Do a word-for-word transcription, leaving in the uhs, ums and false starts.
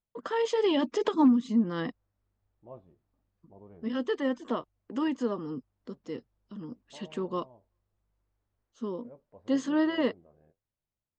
会社でやってたかもしんない。マジ？マドレーヌ。やってた、やってた。ドイツだもん。だって、あの、社長が。ああ、そう。やっぱそで、れくらいすごいそれで、んだね。